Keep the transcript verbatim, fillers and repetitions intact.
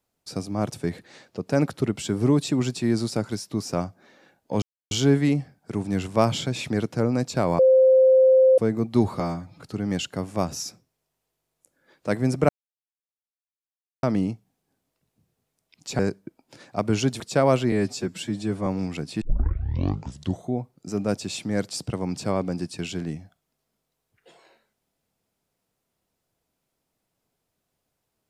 z martwych, to ten, który przywrócił życie Jezusa Chrystusa, ożywi również wasze śmiertelne ciała, swojego ducha, który mieszka w was. Tak więc braćmi, aby żyć w ciała żyjecie, przyjdzie wam umrzeć. W duchu zadacie śmierć, sprawą ciała będziecie żyli.